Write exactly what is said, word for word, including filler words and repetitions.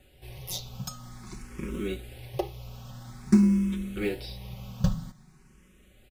Let me, let me